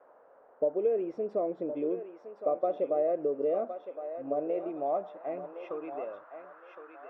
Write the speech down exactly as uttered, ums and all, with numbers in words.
Popular recent songs include Papa Shabaya Dogreya, Manne Di Mauj and Chhori Deya.